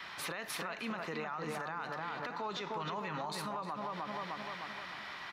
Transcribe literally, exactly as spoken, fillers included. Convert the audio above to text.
sredstva i materijali za rad, također po novim osnovama